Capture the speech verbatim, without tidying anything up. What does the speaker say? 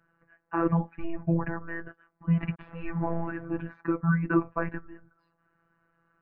I don't see Hornerman and I'm leading hero in the discovery of vitamins.